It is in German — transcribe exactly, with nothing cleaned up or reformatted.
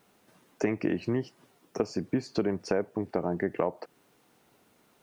denke ich nicht, dass sie bis zu dem Zeitpunkt daran geglaubt haben.